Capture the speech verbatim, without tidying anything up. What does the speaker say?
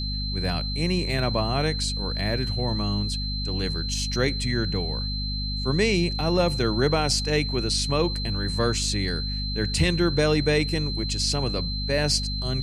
without any antibiotics or added hormones, delivered straight to your door. For me, I love their ribeye steak with a smoke and reverse sear, their tender belly bacon, which is some of the best uncooked